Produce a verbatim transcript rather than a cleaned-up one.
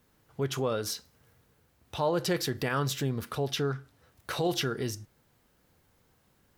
which was politics are downstream of culture. Culture is